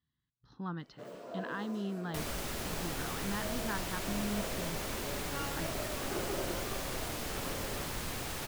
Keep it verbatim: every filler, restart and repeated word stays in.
plummeted. And I mean like zero. And that has not happened to me since I